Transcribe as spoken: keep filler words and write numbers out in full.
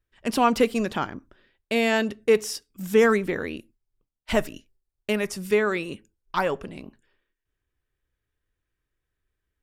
And so I'm taking the time, and it's very, very heavy, and it's very eye-opening.